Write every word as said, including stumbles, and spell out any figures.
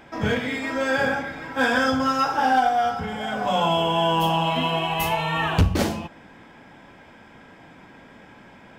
Baby, am I happy? Oh.